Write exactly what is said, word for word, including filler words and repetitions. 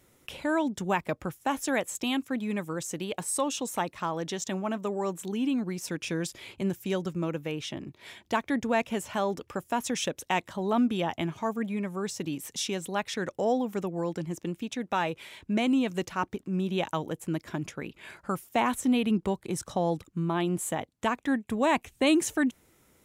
Carol Dweck, a professor at Stanford University, a social psychologist, and one of the world's leading researchers in the field of motivation. Doctor Dweck has held professorships at Columbia and Harvard universities. She has lectured all over the world and has been featured by many of the top media outlets in the country. Her fascinating book is called Mindset. Doctor Dweck, thanks for